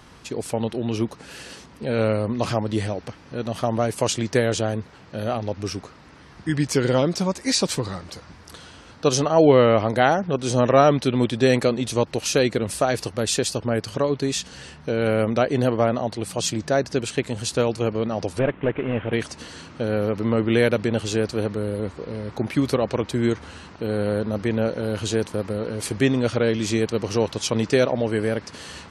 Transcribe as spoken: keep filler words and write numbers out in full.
of van het onderzoek, uh, dan gaan we die helpen. Uh, dan gaan wij facilitair zijn uh, aan dat bezoek. U biedt de ruimte. Wat is dat voor ruimte? Dat is een oude hangar. Dat is een ruimte, dan moet u denken aan iets wat toch zeker een vijftig bij zestig meter groot is. Uh, daarin hebben wij een aantal faciliteiten ter beschikking gesteld. We hebben een aantal werkplekken ingericht. Uh, we hebben meubilair daar binnen gezet. We hebben uh, computerapparatuur uh, naar binnen uh, gezet. We hebben uh, verbindingen gerealiseerd. We hebben gezorgd dat sanitair allemaal weer werkt.